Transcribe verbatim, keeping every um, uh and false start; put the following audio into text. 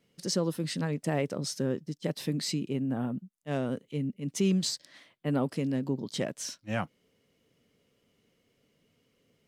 dezelfde functionaliteit als de, de chatfunctie in, uh, uh, in, in Teams en ook in uh, Google Chat. Ja.